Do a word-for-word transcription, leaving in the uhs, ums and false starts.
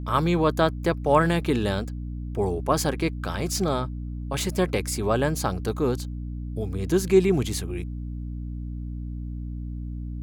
आमी वतात त्या पोरण्या किल्ल्यांत पळोवपासारकें कांयच ना अशें त्या टॅक्सीवाल्यान सांगतकच उमेदच गेली म्हजी सगळी.